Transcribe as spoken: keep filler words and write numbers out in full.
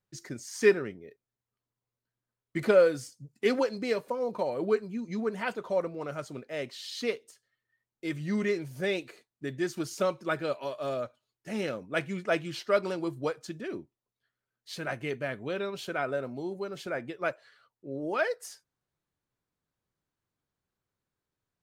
is considering it. Because it wouldn't be a phone call. It wouldn't you you wouldn't have to call them on a hustle and egg shit if you didn't think that this was something like a, a, a damn, like you like you struggling with what to do. Should I get back with him? Should I let him move with him? Should I get like what?